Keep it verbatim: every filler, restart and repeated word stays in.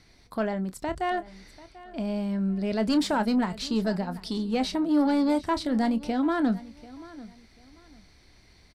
כולל מצפתל. לילדים שאוהבים להקשיב אגב, כי יש שם איורי רקע של דני קרמן.